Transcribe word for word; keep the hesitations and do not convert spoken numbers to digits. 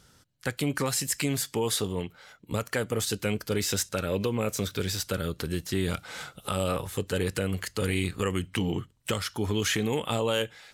takým klasickým spôsobom. Matka je proste ten, ktorý sa stará o domácnosť, ktorý sa stará o tie deti a, a foter je ten, ktorý robí tú ťažkú hlušinu, ale